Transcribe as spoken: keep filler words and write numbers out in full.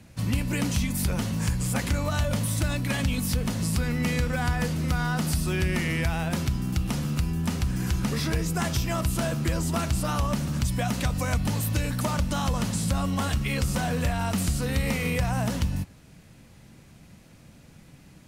Не примчится, закрываются границы, замирает нация. Жизнь начнется без вокзалов, спят кафе в пустых кварталах, самоизоляция.